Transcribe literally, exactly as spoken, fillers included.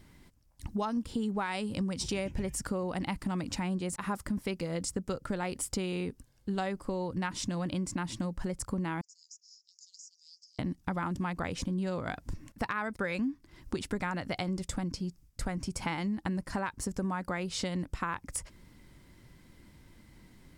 One key way in which geopolitical and economic changes have configured the book relates to local, national and international political narratives around migration in Europe. The Arab Spring, which began at the end of twenty ten, and the collapse of the Migration Pact